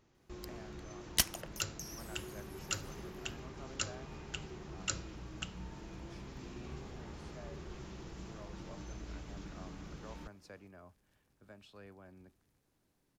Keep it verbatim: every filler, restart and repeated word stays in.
and um, we're not exactly sure when we're planning on coming back. Um, she said we're always welcome, and um, my girlfriend said, you know, eventually when the